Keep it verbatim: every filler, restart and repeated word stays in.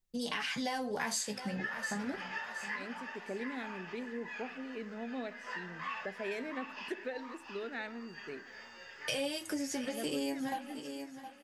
احلى واشيك منك، فاهمه؟ يعني انتي بتتكلمي عن البيج والكحلي ان هما وحشين، تخيلي انا كنت بلبس لون عامل ازاي. ايه كنت بتلبسي انا ايه كنت بقى؟